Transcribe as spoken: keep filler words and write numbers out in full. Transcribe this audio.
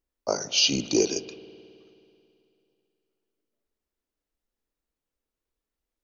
Why, she did it.